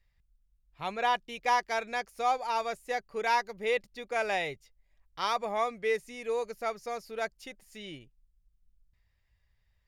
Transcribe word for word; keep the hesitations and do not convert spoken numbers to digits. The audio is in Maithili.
हमरा टीकाकरणक सभ आवश्यक खुराक भेटि चुकल अछि। आब हम बेसी रोगसभसँ सुरक्षित छी।